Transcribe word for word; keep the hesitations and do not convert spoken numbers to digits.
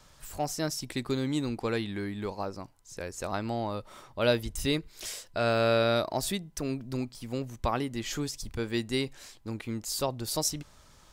français ainsi que l'économie, donc voilà, il le, il le rase, hein. C'est vraiment euh, voilà, vite fait. Euh, ensuite, donc, donc ils vont vous parler des choses qui peuvent aider, donc une sorte de sensibilité.